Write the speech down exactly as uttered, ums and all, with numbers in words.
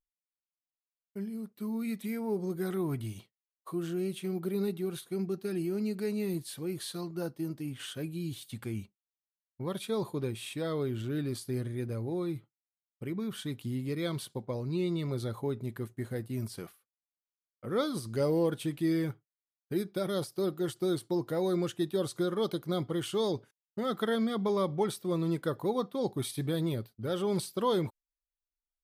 «Лютует его благородий. Хуже, чем в гренадерском батальоне гоняет своих солдат этой шагистикой», — ворчал худощавый, жилистый рядовой, прибывший к егерям с пополнением из охотников-пехотинцев. «Разговорчики! Ты, Тарас, только что из полковой мушкетерской роты к нам пришел, а кроме балабольства, ну никакого толку с тебя нет. Даже он строем